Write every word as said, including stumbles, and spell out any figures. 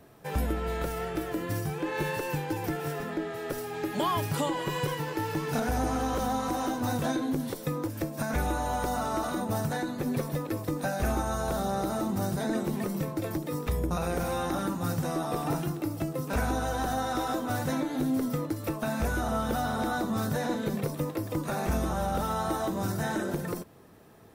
Marco Ramadan Ramadan Ramadan Ramadan Ramadan Ramadan